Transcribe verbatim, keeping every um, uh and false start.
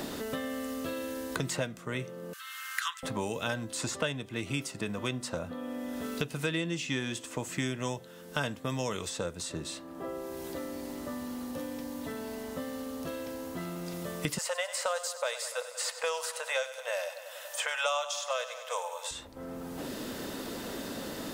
Contemporary, comfortable and sustainably heated in the winter, the pavilion is used for funeral and memorial services. It is an inside space that spills to the open air through large sliding doors.